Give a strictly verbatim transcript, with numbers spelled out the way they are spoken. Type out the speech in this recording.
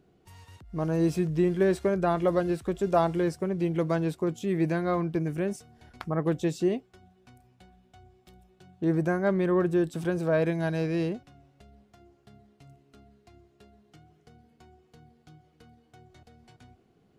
మనం ఈ దీంట్లో వేసుకొని దాంట్లో బంద్ చేసుకోవచ్చు, దాంట్లో వేసుకొని దీంట్లో బంద్ చేసుకోవచ్చు. ఈ విధంగా ఉంటుంది ఫ్రెండ్స్ మనకు వచ్చేసి. ఈ విధంగా మీరు కూడా చేయొచ్చు ఫ్రెండ్స్ వైరింగ్ అనేది.